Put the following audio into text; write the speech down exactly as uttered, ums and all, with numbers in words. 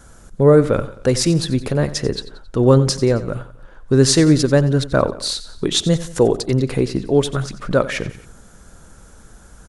Moreover, they seem to be connected, the one to the other, with a series of endless belts, which Smith thought indicated automatic production.